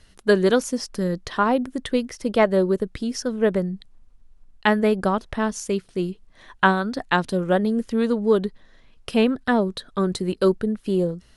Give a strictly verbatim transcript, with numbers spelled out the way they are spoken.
The little sister tied the twigs together with a piece of ribbon, and they got past safely, and, after running through the wood, came out onto the open field.